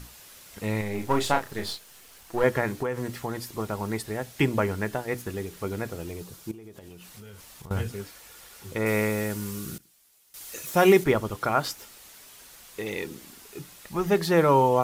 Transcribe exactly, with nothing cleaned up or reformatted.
Ε, η voice actress που, έκανε, που έδινε τη φωνή της στην πρωταγωνίστρια, την Μπαϊονέτα, έτσι δεν λέγεται, Μπαϊονέτα δεν λέγεται, ή λέγεται αλλιώς. Ναι, έτσι, έτσι. Ε, θα λείπει από το cast. Ε, δεν ξέρω